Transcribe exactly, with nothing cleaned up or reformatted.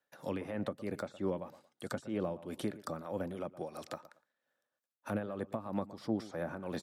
oli hento kirkas juova, joka siilautui kirkkaana oven yläpuolelta. Hänellä oli paha maku suussa ja hän oli